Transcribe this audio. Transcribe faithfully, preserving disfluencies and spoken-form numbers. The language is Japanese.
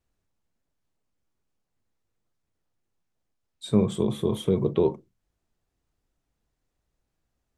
そうそうそう、そういうこと。